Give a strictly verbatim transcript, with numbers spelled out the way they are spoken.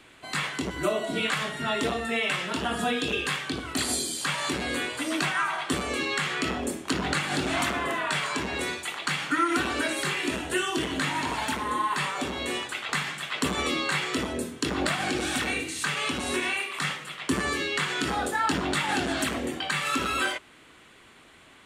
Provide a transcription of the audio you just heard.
Looking after your man, that's why he